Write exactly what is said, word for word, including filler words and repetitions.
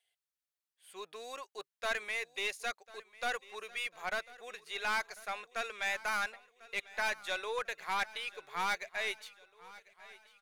सुदूर उत्तरमे देशक उत्तर पूर्वी भरतपुर जिलाक समतल मैदान एकटा जलोढ़ घाटीक भाग अछि।